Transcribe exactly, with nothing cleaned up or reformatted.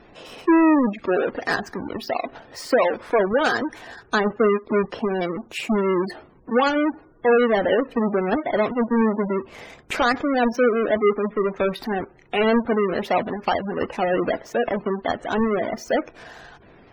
huge group to ask of yourself. So, for one, I think you can choose one or the other to begin with. I don't think you need to be tracking absolutely everything for the first time and putting yourself in a five hundred calorie deficit. I think that's unrealistic.